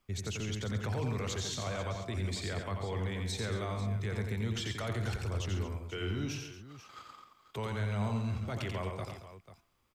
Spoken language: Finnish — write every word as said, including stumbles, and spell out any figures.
niistä syistä, mitkä Hondurasissa ajavat ihmisiä pakoon, niin siellä on tietenkin yksi kaiken kattava syy on köyhyys. Toinen on väkivalta.